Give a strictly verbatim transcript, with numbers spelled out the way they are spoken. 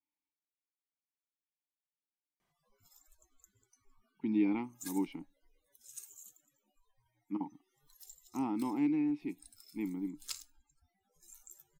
Quindi era la voce? No. Ah, no, eh, ne, sì. Dimmi, dimmi.